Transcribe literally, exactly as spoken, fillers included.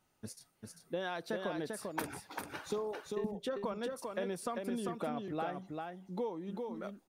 Then I check then on I it. Check on it. So, so if you check on it, check on and it's something, and it's something you, can you can apply. apply. Go, you go. You,